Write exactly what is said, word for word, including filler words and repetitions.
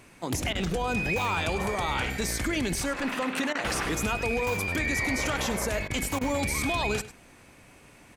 And one wild ride. The Screaming Serpent from K'Nex. It's not the world's biggest construction set, it's the world's smallest